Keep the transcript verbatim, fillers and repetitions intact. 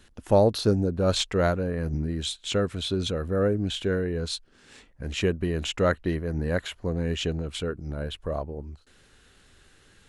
The faults in the dust strata in these surfaces are very mysterious and should be instructive in the explanation of certain ice problems.